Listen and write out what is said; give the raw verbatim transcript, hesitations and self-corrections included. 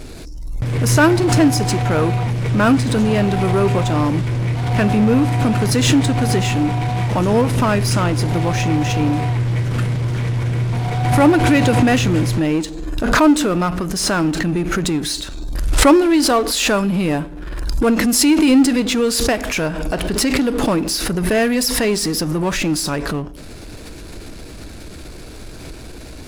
The sound intensity probe, mounted on the end of a robot arm, can be moved from position to position on all five sides of the washing machine. From a grid of measurements made, a contour map of the sound can be produced. From the results shown here, one can see the individual spectra at particular points for the various phases of the washing cycle.